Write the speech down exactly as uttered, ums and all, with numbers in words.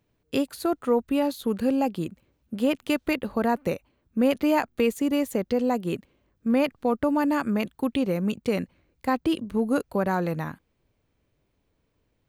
Exotropia ᱥᱩᱫᱷᱟᱹᱨ ᱞᱟᱹᱜᱤᱫ ᱜᱮᱫᱜᱮᱯᱮᱫ ᱦᱚᱨᱟᱛᱮ ᱢᱮᱫ ᱨᱮᱭᱟᱜ ᱯᱮᱥᱤ ᱨᱮ ᱥᱮᱴᱮᱨ ᱞᱟᱹᱜᱤᱫ ᱢᱮᱫ ᱯᱚᱴᱚᱢᱟᱱᱟᱜ ᱢᱮᱫᱠᱩᱴᱤ ᱨᱮ ᱢᱤᱫᱴᱟᱝ ᱠᱟᱹᱴᱤᱡ ᱵᱷᱩᱜᱟᱹᱜ ᱠᱚᱨᱟᱣ ᱞᱮᱱᱟ ᱾